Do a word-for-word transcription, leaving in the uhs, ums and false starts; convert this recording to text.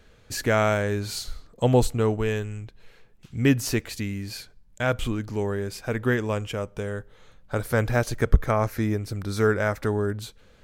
skies, almost no wind, mid sixties, absolutely glorious. Had a great lunch out there. Had a fantastic cup of coffee and some dessert afterwards.